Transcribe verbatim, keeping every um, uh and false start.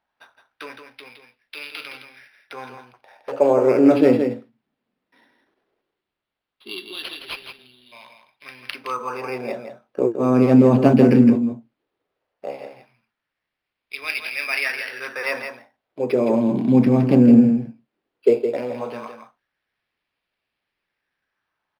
Es como, no sé. Sí, puede ser un tipo de polirritmia. Que va variando bastante el ritmo. Eh, y bueno, y también varía el B P M. Mucho, mucho más que en el, que en el mismo tema.